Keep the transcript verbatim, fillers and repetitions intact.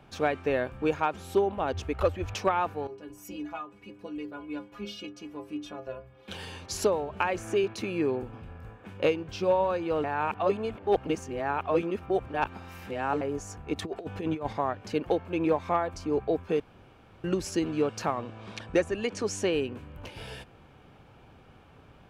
right there. We have so much because we've traveled and seen how people live, and we are appreciative of each other. So I say to you, enjoy your life. Or you need to open this year, or you need to open that eyes. It will open your heart. In opening your heart, you open, loosen your tongue. There's a little saying,